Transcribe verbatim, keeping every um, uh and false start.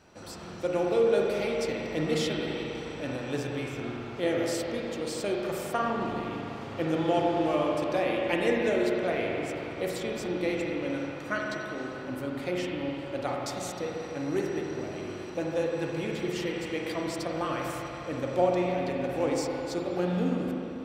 that although located initially in the Elizabethan era, speak to us so profoundly in the modern world today. And in those plays, if students engage with them in a practical and vocational and artistic and rhythmic way, then the, the beauty of Shakespeare comes to life in the body and in the voice, so that we're moved.